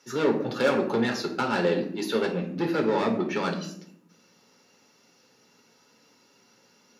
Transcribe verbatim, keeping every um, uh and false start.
serait au contraire le commerce parallèle et serait donc défavorable aux buralistes.